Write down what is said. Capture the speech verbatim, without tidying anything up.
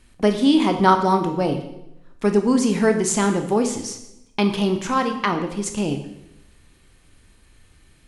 But he had not long to wait, for the Woozy heard the sound of voices and came trotting out of his cave.